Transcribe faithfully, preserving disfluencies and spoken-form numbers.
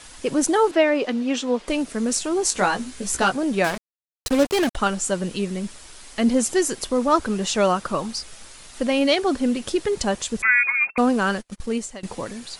It was no very unusual thing for Mister Lestrade, of Scotland Yard, to look in upon us of an evening, and his visits were welcome to Sherlock Holmes, for they enabled him to keep in touch with what was going on at the police headquarters.